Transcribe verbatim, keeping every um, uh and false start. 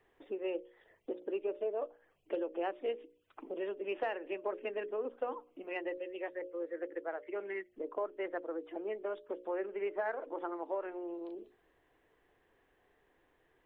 así de desperdicio cero, que lo que hace es, pues, es utilizar el cien por ciento del producto y mediante técnicas de, pues, de preparaciones, de cortes, de aprovechamientos, pues poder utilizar, pues a lo mejor en